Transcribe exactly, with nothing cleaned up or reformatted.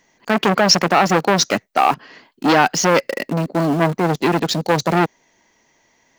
kaikki on kanssa, ketä asia koskettaa. Ja se niin kun on tietysti yrityksen koosta riippuu.